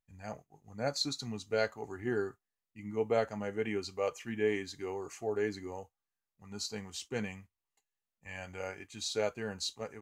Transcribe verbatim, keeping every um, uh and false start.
And that when that system was back over here, you can go back on my videos about three days ago or four days ago when this thing was spinning, and uh, it just sat there and sp it